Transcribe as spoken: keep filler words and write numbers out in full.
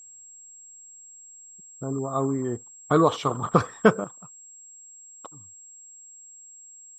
حلوة قوي. حلوة الشربات.